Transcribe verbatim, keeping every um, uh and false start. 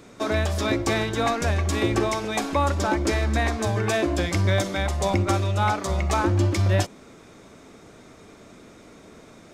Por eso es que yo les digo, no importa que me molesten, que me pongan una rumba.